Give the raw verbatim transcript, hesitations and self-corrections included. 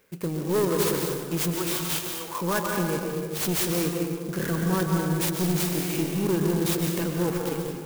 Этим голосом и живущей ухватками всей своей громадной мускулистой фигуры рыночной торговки.